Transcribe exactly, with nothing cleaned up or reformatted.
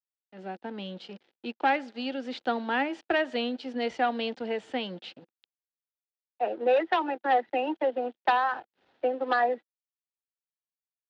Exatamente. E quais vírus estão mais presentes nesse aumento recente? É, nesse aumento recente, a gente está tendo mais